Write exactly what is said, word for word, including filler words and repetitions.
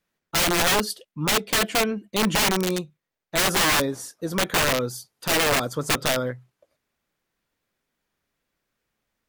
I'm your host, Mike Ketron, and joining me, as always, is my co-host, Tyler Watts. What's up, Tyler?